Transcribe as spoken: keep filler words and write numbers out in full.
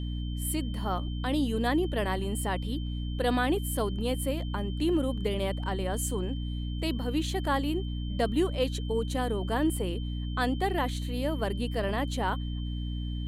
सिद्ध आणि युनानी प्रणालींसाठी प्रमाणित संज्ञेचे अंतिम रूप देण्यात आले असून ते भविष्यकालीन डब्ल्यूएचओच्या रोगांचे आंतरराष्ट्रीय वर्गीकरणाच्या